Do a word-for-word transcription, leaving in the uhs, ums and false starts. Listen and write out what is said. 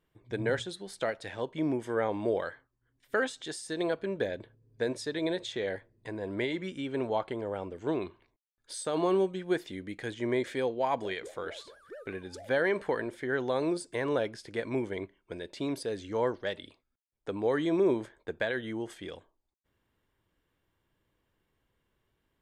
The nurses will start to help you move around more. First, just sitting up in bed, then sitting in a chair, and then maybe even walking around the room. Someone will be with you because you may feel wobbly at first, but it is very important for your lungs and legs to get moving when the team says you're ready. The more you move, the better you will feel.